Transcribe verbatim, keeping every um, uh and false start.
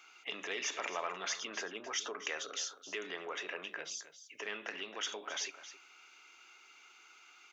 Entre ells parlaven unes quinze llengües turqueses, deu llengües iràniques i trenta llengües caucàsiques.